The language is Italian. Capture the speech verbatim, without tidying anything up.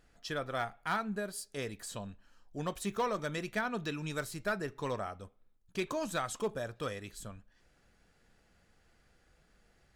Ce l'adrà Anders Ericsson, uno psicologo americano dell'Università del Colorado. Che cosa ha scoperto Ericsson?